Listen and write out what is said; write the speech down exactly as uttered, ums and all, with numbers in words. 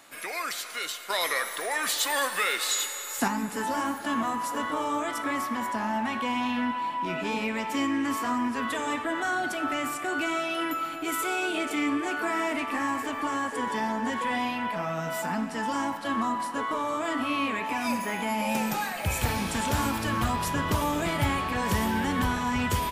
Endorse this product or service. Santa's laughter mocks the poor, it's Christmas time again. You hear it in the songs of joy promoting fiscal gain. You see it in the credit cards that plaster down the drain. Cause Santa's laughter mocks the poor, and here it comes again. Santa's laughter mocks the poor, it echoes in the night.